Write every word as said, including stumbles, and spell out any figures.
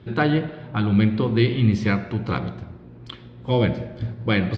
detalle al momento de iniciar tu trámite. ¿Cómo ven? Bueno, pues